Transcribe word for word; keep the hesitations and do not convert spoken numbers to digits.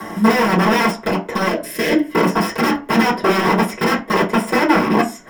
Världens aspekt har selfies och skrattade att vi hade skrattade tillsammans.